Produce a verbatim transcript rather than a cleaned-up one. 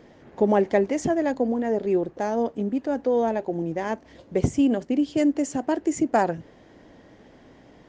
Como alcaldesa de la comuna de Río Hurtado, invito a toda la comunidad, vecinos, dirigentes a participar